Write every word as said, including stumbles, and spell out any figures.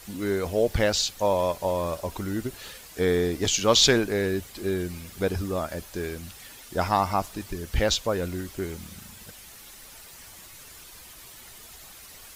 øh, hårde pas og, og, og kunne løbe. Øh, jeg synes også selv, øh, øh, hvad det hedder, at øh, jeg har haft et øh, pas, hvor jeg løb... Øh,